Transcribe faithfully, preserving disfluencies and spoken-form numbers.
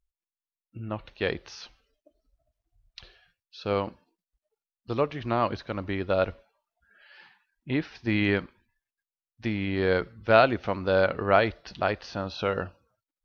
not gates. So the logic now is going to be that if the the value from the right light sensor